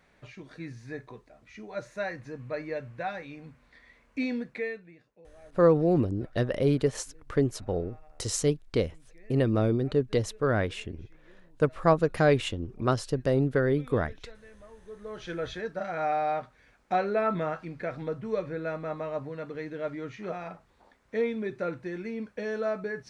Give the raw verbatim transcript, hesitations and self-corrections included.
שהוא חיזק אותם, שהוא עשה את זה בידיים, אם כן לכאורה. For a woman of Edith's principle to seek death in a moment of desperation, the provocation must have been very great. למה, אם כך מדוע ולמה אמר אבונה ברייד רב יהושע, אין מטלטלים אלא בצ...